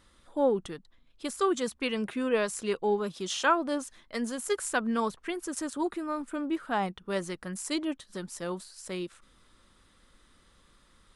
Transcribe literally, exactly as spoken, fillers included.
halted. He saw Jaz peering curiously over his shoulders and the six sub-nosed princesses looking on from behind, where they considered themselves safe.